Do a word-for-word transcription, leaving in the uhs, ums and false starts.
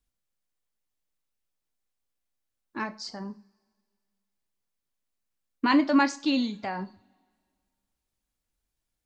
আচ্ছা, মানে তোমার স্কিলটা।